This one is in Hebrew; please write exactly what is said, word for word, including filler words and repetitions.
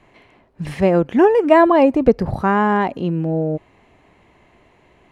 ועוד לא לגמרי הייתי בטוחה אם הוא